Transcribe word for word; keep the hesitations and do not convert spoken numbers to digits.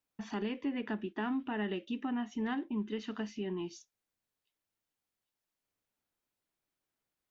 brazalete de capitán para el equipo nacional en tres ocasiones.